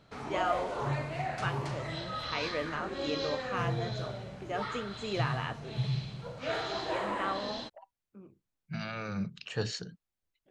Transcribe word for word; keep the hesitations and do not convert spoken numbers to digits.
比较满人台人，然后叠罗汉那种比较竞技啦啦的，体验到哦。嗯嗯，确实。